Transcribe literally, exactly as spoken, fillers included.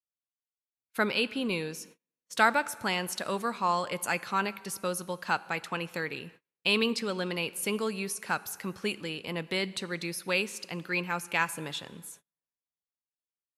From A P News, Starbucks plans to overhaul its iconic disposable cup by twenty thirty, aiming to eliminate single-use cups completely in a bid to reduce waste and greenhouse gas emissions.